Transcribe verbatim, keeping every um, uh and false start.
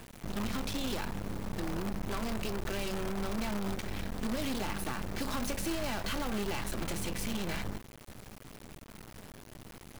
ยังไม่เข้าที่อ่ะหรือน้องยังเกรงเกรงน้องยังดูไม่รีแลกซ์อ่ะคือความเซ็กซี่เนี่ยถ้าเรารีแลกซ์มันจะเซ็กซี่นะ